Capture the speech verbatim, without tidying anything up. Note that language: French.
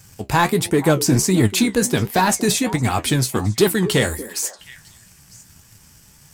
Package pickups and see your cheapest and fastest shipping options from different carriers.